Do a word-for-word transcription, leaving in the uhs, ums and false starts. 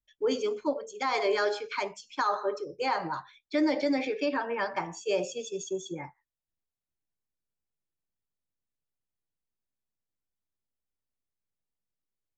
我已经迫不及待的要去看机票和酒店了，真的真的是非常非常感谢，谢谢谢谢。